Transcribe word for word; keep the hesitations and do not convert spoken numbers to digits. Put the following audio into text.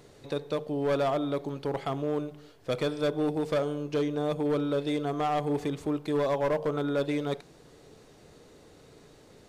تتقوا ولعلكم ترحمون فكذبوه فأنجيناه والذين معه في الفلك وأغرقنا الذين